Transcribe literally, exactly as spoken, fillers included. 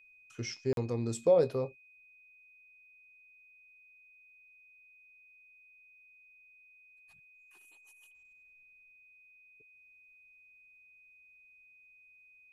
ce que je fais en termes de sport, et toi?